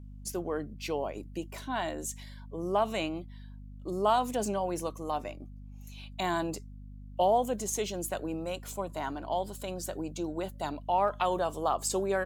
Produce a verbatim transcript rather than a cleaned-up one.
the word joy, because loving, love doesn't always look loving. And all the decisions that we make for them and all the things that we do with them are out of love. So we are